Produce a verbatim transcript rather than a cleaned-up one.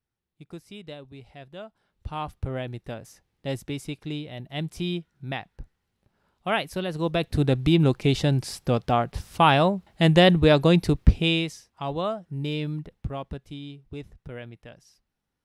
you could see that we have the path parameters. That's basically an empty map. Alright, so let's go back to the beam locations.dart file, and then we are going to paste our named property with parameters.